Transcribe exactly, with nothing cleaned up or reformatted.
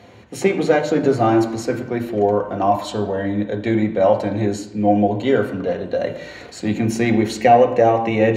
The seat was actually designed specifically for an officer wearing a duty belt and his normal gear from day to day. So you can see we've scalloped out the edge